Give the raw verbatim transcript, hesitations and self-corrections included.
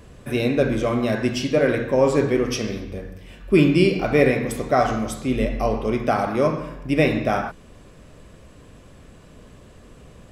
Azienda bisogna decidere le cose velocemente, quindi avere in questo caso uno stile autoritario diventa